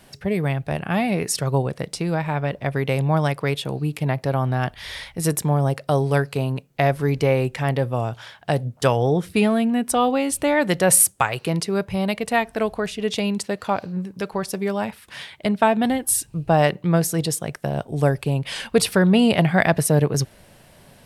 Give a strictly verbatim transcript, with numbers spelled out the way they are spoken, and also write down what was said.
It's pretty rampant. I struggle with it too. I have it every day, more like Rachel. We connected on that. Is it's more like a lurking everyday kind of a, a dull feeling that's always there that does spike into a panic attack that'll force you to change the co- the course of your life in five minutes, but mostly just like the lurking, which for me in her episode, it was